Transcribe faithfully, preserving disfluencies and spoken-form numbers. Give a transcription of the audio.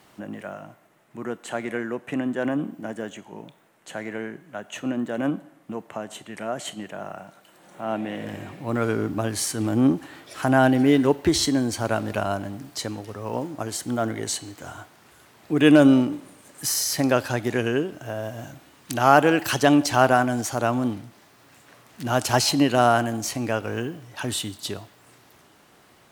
느니라. 무릇 자기를 높이는 자는 낮아지고 자기를 낮추는 자는 높아지리라 하시니라. 아멘. 오늘 말씀은 하나님이 높이시는 사람이라는 제목으로 말씀 나누겠습니다. 우리는 생각하기를 에, 나를 가장 잘 아는 사람은 나 자신이라는 생각을 할 수 있죠.